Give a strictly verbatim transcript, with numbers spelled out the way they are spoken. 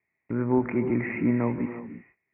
звуки дельфинов